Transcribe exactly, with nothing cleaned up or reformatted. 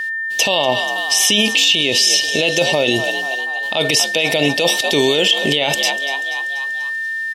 Tá siag síos le do thoil, agus beidh an dochtúir leat.